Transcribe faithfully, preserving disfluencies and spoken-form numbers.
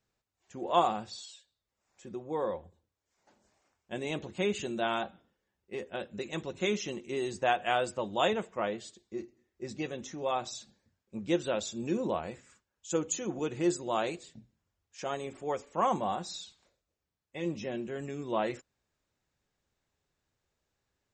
to us, to the world. And the implication that uh, the implication is that as the light of Christ is given to us and gives us new life, so too would his light shining forth from us engender new life